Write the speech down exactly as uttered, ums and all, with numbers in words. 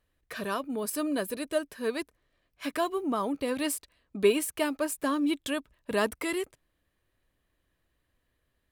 خراب موسم نظر تل تھٲوتھ ہٮ۪کا بہٕ ماونٹ ایوریسٹ بیس کیمپس تام یہ ٹرپ رد کٔرتھ؟